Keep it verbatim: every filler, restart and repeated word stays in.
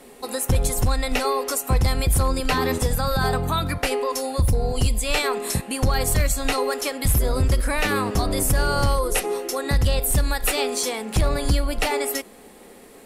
All these bitches wanna know, cause for them it's only matters. There's a lot of hungry people who will fool you down. Be wiser so no one can be stealing the crown. All these hoes wanna get some attention, killing you with kindness.